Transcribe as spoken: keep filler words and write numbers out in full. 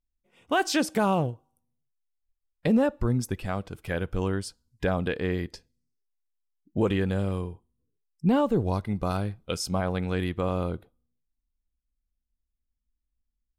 Let's just go. And that brings the count of caterpillars down to eight. What do you know? Now they're walking by a smiling ladybug.